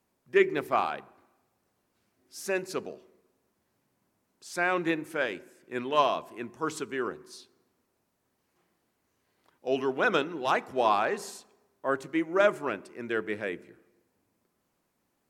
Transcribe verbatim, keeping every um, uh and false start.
dignified, sensible, sound in faith, in love, in perseverance. Older women, likewise, are to be reverent in their behavior.